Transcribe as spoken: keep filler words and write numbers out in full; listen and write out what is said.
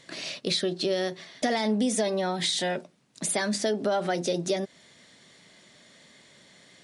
és hogy talán bizonyos szemszögből, vagy egy ilyen